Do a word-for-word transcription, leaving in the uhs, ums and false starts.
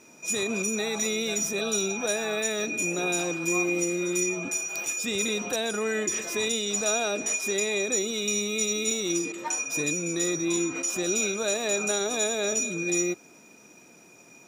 சென்னெறி செல்வனாரே சிரித்தருள் செய்தார் சேரை சென்னெறி செல்வனாரே.